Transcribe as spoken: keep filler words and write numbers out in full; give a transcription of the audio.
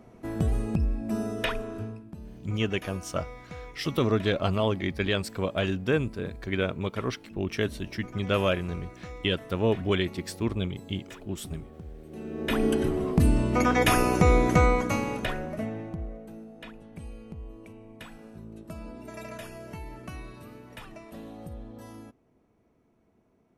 Не до конца. Что-то вроде аналога итальянского аль денте, когда макарошки получаются чуть недоваренными и оттого более текстурными и вкусными.